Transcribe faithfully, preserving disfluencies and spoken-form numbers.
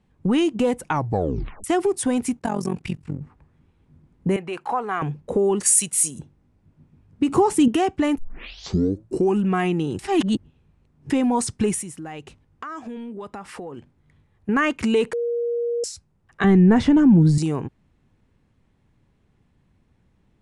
wey get about seven hundred twenty thousand people. Then they call am coal city because e get plenty for coal mining. Famous places like Ahum Waterfall, Nike Lake, and National Museum.